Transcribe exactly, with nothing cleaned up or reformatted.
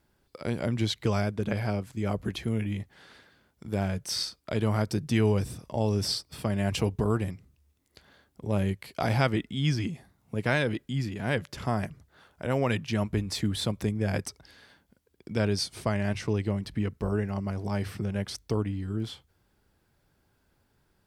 I, I'm just glad that I have the opportunity that I don't have to deal with all this financial burden. Like, I have it easy. Like, I have it easy. I have time. I don't want to jump into something that that is financially going to be a burden on my life for the next thirty years.